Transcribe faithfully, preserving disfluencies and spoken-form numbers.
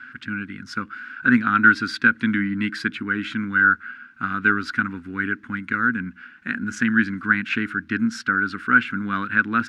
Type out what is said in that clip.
opportunity. And so I think Anders has stepped into a unique situation where uh, there was kind of a void at point guard, and, and the same reason Grant Schaefer didn't start as a freshman, while it had less